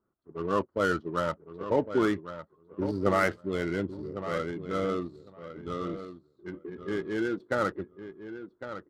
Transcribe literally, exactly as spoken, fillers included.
So there were players around. So hopefully, around. So this is an isolated incident, but it does, it does, it, it, it, it is kind of, it, it is kind of.